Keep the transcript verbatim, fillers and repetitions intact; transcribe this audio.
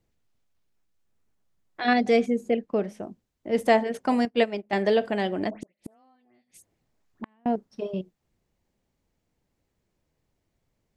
Ah, ya hiciste el curso. Estás es como implementándolo con algunas personas. Ah, ok.